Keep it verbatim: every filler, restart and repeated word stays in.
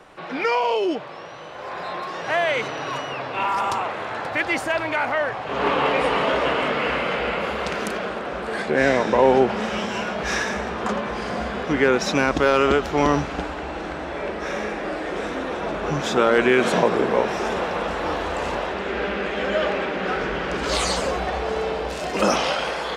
No! Hey, uh, fifty-seven got hurt. Damn, bro. We got a snap out of it for him. I'm sorry, dude. It's all good, bro.